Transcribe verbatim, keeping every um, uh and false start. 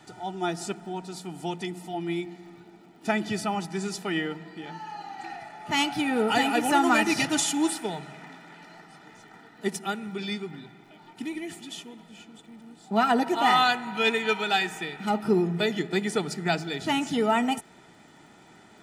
To all my supporters for voting for me, thank you so much. This is for you. Yeah. Thank you. Thank I, you I so much. I want to know where they get the shoes from. It's unbelievable. Can you, can you just show the shoes? Can you do this? Wow, look at that. Unbelievable, I say. How cool. Thank you. Thank you so much. Congratulations. Thank you. Our next...